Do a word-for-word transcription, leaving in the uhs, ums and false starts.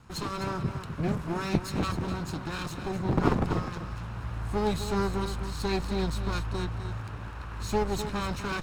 New brakes, complements of gas cleaning outside, fully serviced, safety inspected, service contract.